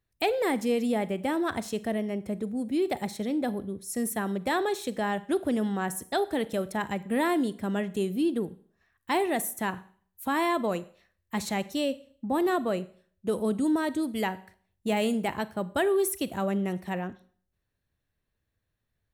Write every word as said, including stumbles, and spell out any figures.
‘Yan Najeriya da dama a shekarar nan ta dubu biyu da ashirin da hudu sun samu damar shiga rukunin masu ɗaukar kyauta a Grammy kamar Davido, Ayra Starr, Fireboy, Asake, Burna Boy da Odumadu Black, yayin da aka bar Wizkid a wannan karon.